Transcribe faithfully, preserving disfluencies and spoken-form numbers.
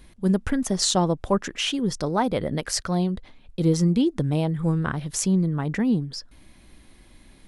When the princess saw the portrait, she was delighted and exclaimed, "It is indeed the man whom I have seen in my dreams."